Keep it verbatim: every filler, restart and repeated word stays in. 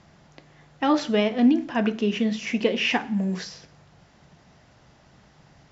Elsewhere earnings publications triggered sharp moves.